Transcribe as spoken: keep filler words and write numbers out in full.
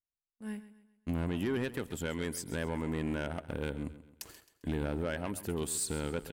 Nej. Nej, men djur heter ju ofta så. Jag minns när jag var med min äh, lilla dvärghamster hos äh,